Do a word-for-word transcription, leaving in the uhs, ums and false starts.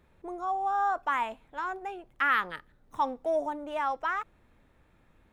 มึงก็เวอร์ไปแล้วในอ่างอ่ะของกูคนเดียวปะ